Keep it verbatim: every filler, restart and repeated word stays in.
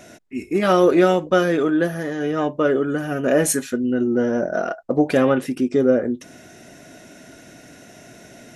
يا يابا يقول لها يابا يقول لها انا اسف ان ال- ابوكي عمل فيكي كده. انت